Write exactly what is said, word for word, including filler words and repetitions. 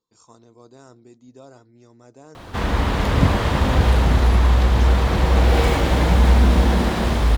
خانواده‌ام به دیدارم می آمدند